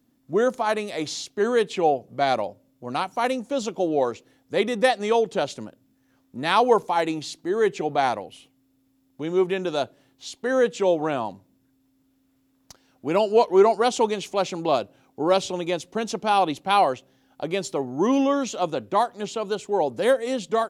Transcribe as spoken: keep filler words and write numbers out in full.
We're fighting a spiritual battle. We're not fighting physical wars. They did that in the Old Testament. Now we're fighting spiritual battles. We moved into the spiritual realm. We don't, we don't wrestle against flesh and blood. We're wrestling against principalities, powers, against the rulers of the darkness of this world. There is darkness.